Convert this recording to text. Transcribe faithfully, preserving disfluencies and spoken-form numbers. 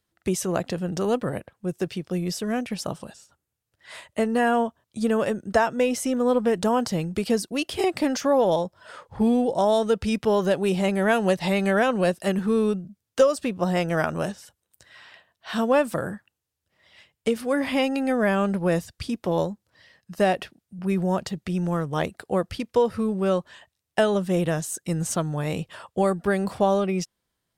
Be selective and deliberate with the people you surround yourself with. And now, you know, it, that may seem a little bit daunting because we can't control who all the people that we hang around with hang around with and who those people hang around with. However, if we're hanging around with people that we want to be more like, or people who will elevate us in some way, or bring qualities